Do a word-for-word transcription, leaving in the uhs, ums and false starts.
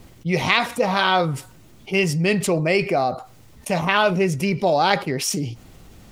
you have to have his mental makeup to have his deep ball accuracy.